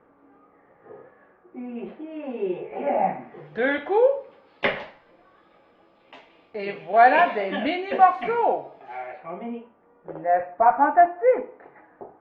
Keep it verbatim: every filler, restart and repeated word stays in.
Ici. Deux coups. Et voilà des mini morceaux. Euh, sont mini. N'est-ce pas fantastique?